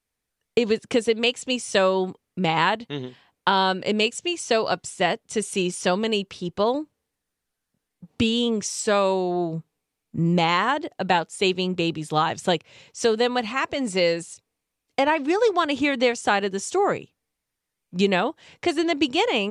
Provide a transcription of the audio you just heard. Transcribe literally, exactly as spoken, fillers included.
it was because it makes me so mad. Mm-hmm. Um, it makes me so upset to see so many people being so mad about saving babies' lives. Like, so then what happens is, and I really want to hear their side of the story, you know, because in the beginning,